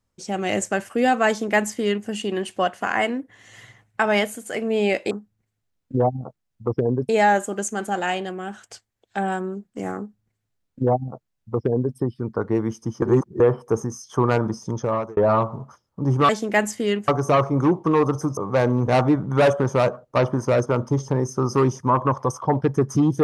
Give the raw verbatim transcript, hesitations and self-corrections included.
mehr ist, weil früher war ich in ganz vielen verschiedenen Sportvereinen, aber jetzt ist irgendwie Ja, das endet, eher so, dass man es alleine macht. Ähm, ja. ja, das ändert sich und da gebe ich dich recht, das ist schon ein bisschen schade, ja. Und ich mag Ich in ganz vielen. es auch in Gruppen oder zu, wenn, ja, wie beispielsweise, beispielsweise beim Tischtennis oder so, ich mag noch das Kompetitive.